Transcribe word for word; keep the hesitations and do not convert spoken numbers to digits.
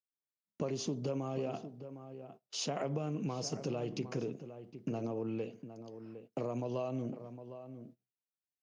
പരിശുദ്ധമായ ശഅബാൻ മാസത്തിലായിട്ടിക്കറ് നങ്ങവുള്ളെ റമളാനും റമളാനും